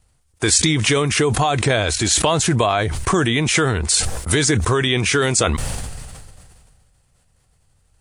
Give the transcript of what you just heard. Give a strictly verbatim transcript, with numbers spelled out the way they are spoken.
The Steve Jones Show podcast is sponsored by Purdy Insurance. Visit Purdy Insurance on